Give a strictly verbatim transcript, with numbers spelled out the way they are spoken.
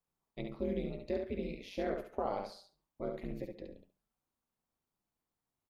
including Deputy Sheriff Price, were convicted.